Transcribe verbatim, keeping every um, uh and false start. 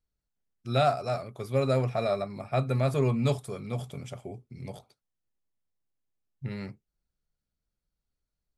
لا لا، الكزبرة ده أول حلقة لما حد ما قتله ابن أخته، ابن أخته مش أخوه، ابن أخته. مم.